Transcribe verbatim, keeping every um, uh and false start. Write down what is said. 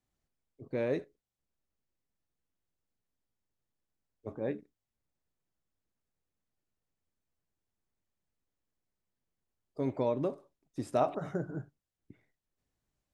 Ok, ok, concordo, ci sta.